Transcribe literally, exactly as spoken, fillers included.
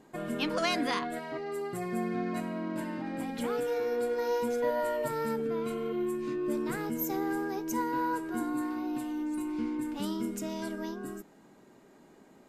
Influenza. A dragon lives forever, but not so little boys. Painted wings.